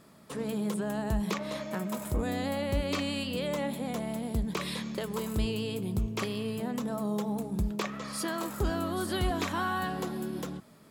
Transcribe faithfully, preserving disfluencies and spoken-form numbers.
River, I'm praying that we meet in the unknown. So close to your heart.